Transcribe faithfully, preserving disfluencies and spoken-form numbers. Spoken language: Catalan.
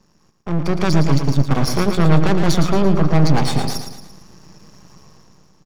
En totes aquestes operacions la unitat va sofrir importants baixes.